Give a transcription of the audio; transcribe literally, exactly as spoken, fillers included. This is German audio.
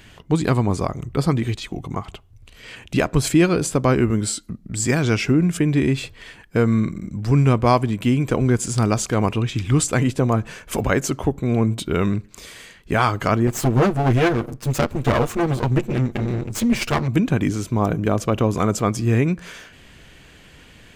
Muss ich einfach mal sagen. Das haben die richtig gut gemacht. Die Atmosphäre ist dabei übrigens sehr, sehr schön, finde ich. Ähm, wunderbar, wie die Gegend da umgesetzt ist in Alaska. Man hat so richtig Lust, eigentlich da mal vorbeizugucken. Und ähm, ja, gerade jetzt so, wo wir hier zum Zeitpunkt der Aufnahme ist auch mitten im, im ziemlich strammen Winter dieses Mal im Jahr zwanzig einundzwanzig hier hängen.